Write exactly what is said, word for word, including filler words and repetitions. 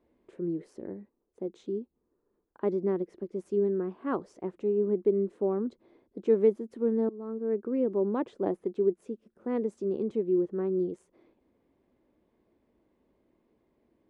from you, sir," said she. "I did not expect to see you in my house after you had been informed that your visits were no longer agreeable, much less that you would seek a clandestine interview with my niece.